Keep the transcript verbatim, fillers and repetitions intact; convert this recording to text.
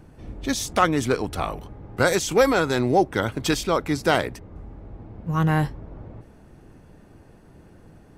Just stung his little toe. Better swimmer than walker, just like his dad. Wanna...